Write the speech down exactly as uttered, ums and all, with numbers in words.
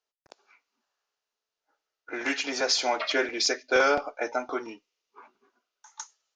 L'utilisation actuelle du secteur est inconnue.